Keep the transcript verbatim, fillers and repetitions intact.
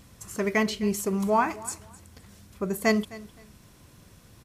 So we're going to use some white for the centre.